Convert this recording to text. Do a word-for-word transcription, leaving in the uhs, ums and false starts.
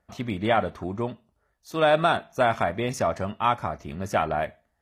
提比利亚的途中，苏莱曼在海边小城阿卡停了下来，